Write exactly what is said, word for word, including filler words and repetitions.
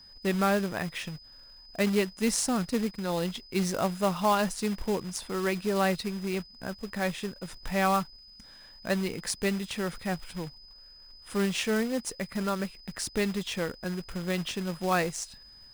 their mode of action, and yet this scientific knowledge is of the highest importance for regulating the application of power and the expenditure of capital, for ensuring its economic expenditure and the prevention of waste.